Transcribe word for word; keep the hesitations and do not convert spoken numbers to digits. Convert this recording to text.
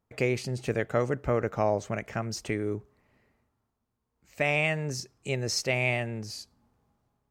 modifications to their COVID protocols when it comes to fans in the stands